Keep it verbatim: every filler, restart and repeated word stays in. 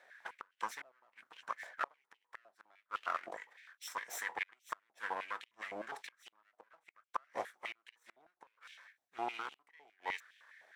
Entonces, se, se prioriza mucho lo que es la industria cinematográfica, está en crecimiento increíble.